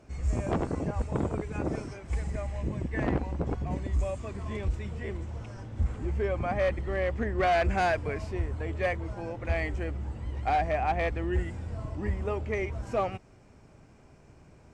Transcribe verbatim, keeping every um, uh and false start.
Yeah, y'all motherfuckers out there, baby. Kept y'all motherfucking game on, on these motherfuckers G M C Jimmy. You feel me? I had the Grand Prix riding hot, but shit, they jacked me for it, but I ain't tripping. I had I had to re relocate something.